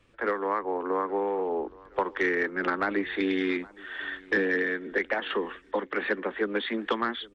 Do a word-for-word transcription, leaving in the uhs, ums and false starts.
Pero lo hago, lo hago porque en el análisis eh, de casos por presentación de síntomas